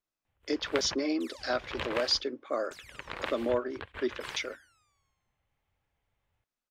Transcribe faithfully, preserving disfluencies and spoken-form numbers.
It was named after the western part of Aomori Prefecture.